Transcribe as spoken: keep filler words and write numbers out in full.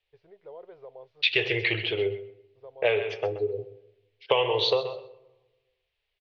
Kesinlikle var ve zamansız bir şey. Tüketim kültürü. Zamanında Evet, bence de. Şu an olsa